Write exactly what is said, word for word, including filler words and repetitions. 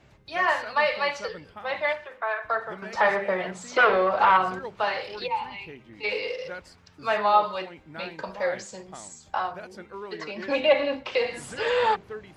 Yeah, my my my parents are from tiger parents too. Um, but yeah, it, my mom would make comparisons um, between me and kids.